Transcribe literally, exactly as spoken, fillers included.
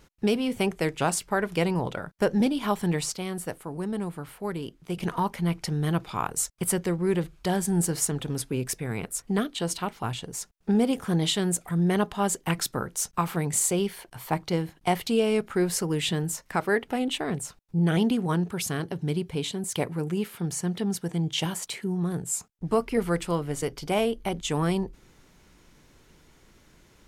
Maybe you think they're just part of getting older, but Midi Health understands that for women over forty, they can all connect to menopause. It's at the root of dozens of symptoms we experience, not just hot flashes. Midi clinicians are menopause experts, offering safe, effective, F D A-approved solutions covered by insurance. ninety-one percent of Midi patients get relief from symptoms within just two months. Book your virtual visit today at Join.